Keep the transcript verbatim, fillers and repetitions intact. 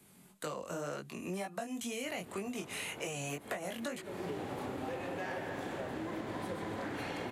eh, mia bandiera e quindi eh, perdo il